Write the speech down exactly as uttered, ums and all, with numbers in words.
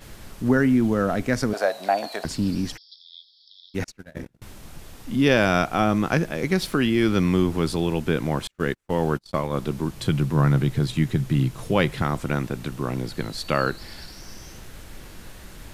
where you were. I guess it was at nine fifteen Eastern yesterday. Yeah, um, I, I guess for you the move was a little bit more straightforward, Salah to, to De Bruyne, because you could be quite confident that De Bruyne is going to start.